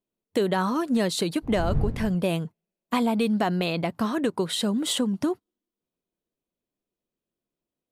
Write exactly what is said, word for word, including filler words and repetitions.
Từ đó nhờ sự giúp đỡ của thần đèn, Aladdin và mẹ đã có được cuộc sống sung túc.